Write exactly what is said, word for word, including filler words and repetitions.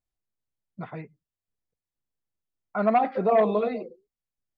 ده حقيقي. انا معاك في ده والله.